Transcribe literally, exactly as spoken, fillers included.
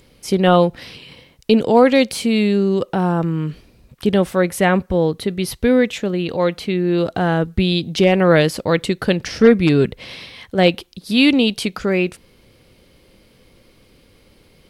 You know, in order to, um, you know, for example, to be spiritually or to uh, be generous or to contribute, like you need to create